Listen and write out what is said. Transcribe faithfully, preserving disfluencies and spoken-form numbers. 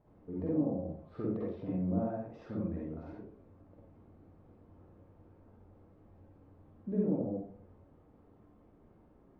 でも数的変は進んでいます。でも